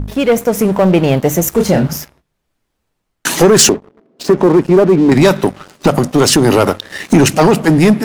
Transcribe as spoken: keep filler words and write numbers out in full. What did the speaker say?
estos inconvenientes. Escuchemos. Por eso se corregirá de inmediato la facturación errada y los pagos pendientes